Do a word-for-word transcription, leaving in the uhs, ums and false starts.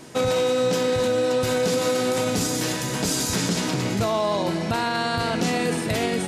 너만의 세상